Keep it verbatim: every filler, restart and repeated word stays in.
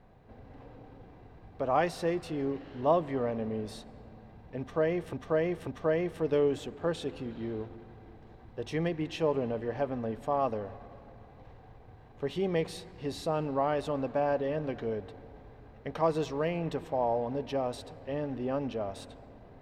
But I say to you, love your enemies, and pray for, pray for, pray for those who persecute you, that you may be children of your heavenly Father. For he makes his sun rise on the bad and the good, and causes rain to fall on the just and the unjust.